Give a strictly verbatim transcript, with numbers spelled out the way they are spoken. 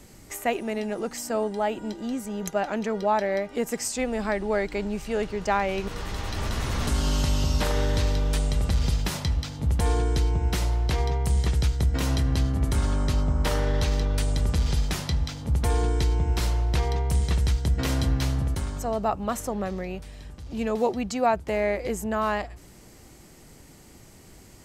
Excitement, and it looks so light and easy, but underwater, it's extremely hard work and you feel like you're dying. It's all about muscle memory. You know, what we do out there is not